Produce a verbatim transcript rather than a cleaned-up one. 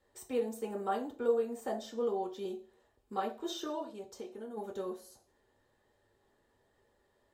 Experiencing a mind-blowing sensual orgy, Mike was sure he had taken an overdose.